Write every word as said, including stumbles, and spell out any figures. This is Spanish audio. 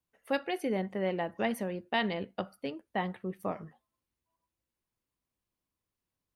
Fue presidente del Advisory Panel of Think Tank Reform.